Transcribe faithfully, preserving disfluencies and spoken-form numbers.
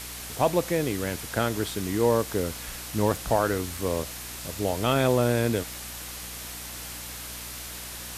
Republican. He ran for Congress in New York, uh, north part of, uh, of Long Island.